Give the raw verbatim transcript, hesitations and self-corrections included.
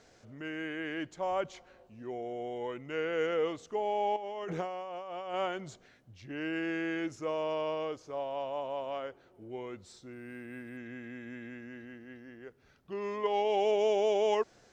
may touch your nail-scored hands, Jesus, I would see. Glory.